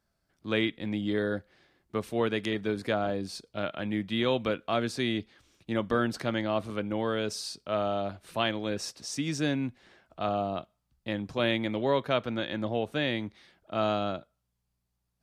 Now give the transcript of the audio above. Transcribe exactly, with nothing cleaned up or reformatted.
late in the year before they gave those guys a, a new deal. But obviously, you know, Burns coming off of a Norris uh, finalist season uh, and playing in the World Cup and the and the whole thing. Uh,